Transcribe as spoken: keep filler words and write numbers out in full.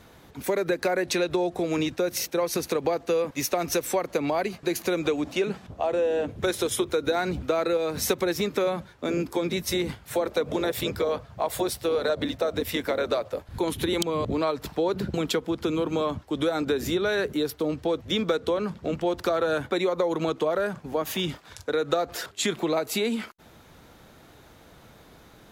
fără de care cele două comunități trebuiau să străbată distanțe foarte mari, de extrem de util. Are peste o sută de ani, dar se prezintă în condiții foarte bune, fiindcă a fost reabilitat de fiecare dată. Construim un alt pod, am început în urmă cu doi ani de zile. Este un pod din beton, un pod care, în perioada următoare, va fi redat circulației.